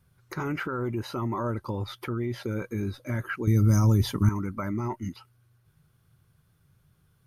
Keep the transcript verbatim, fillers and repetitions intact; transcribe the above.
Contrary to some articles, Teresa is actually a valley surrounded by mountains.